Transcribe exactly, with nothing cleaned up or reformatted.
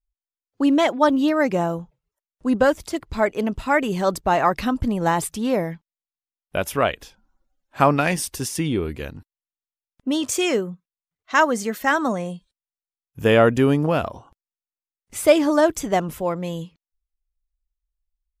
We met one year ago. We both took part in a party held by our company last year. That's right. How nice to see you again. Me too. How is your family? They are doing well. Say hello to them for me.